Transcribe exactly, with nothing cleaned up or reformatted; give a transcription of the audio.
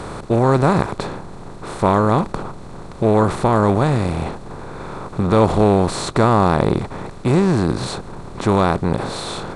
or that, far up or far away. The whole sky is gelatinous.